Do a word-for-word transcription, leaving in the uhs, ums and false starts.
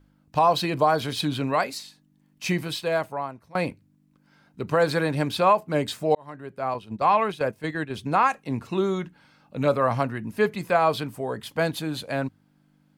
Policy advisor Susan Rice, Chief of Staff Ron Klain. The president himself makes four hundred thousand dollars. That figure does not include another one hundred fifty thousand dollars for expenses and